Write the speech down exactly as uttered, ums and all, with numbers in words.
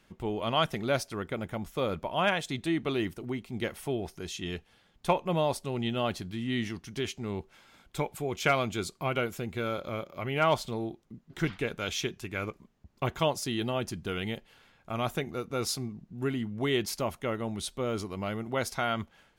Liverpool, and I think Leicester are going to come third. But I actually do believe that we can get fourth this year. Tottenham, Arsenal and United, the usual traditional top four challengers, I don't think... Uh, uh, I mean, Arsenal could get their shit together. I can't see United doing it. And I think that there's some really weird stuff going on with Spurs at the moment. West Ham